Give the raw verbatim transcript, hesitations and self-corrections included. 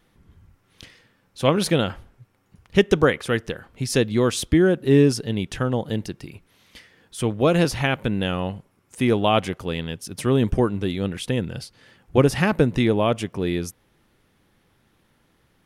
So I'm just going to hit the brakes right there. He said, your spirit is an eternal entity. So what has happened now theologically, and it's it's really important that you understand this, what has happened theologically is